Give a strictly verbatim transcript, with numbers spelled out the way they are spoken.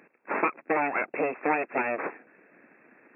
Football at P three, please.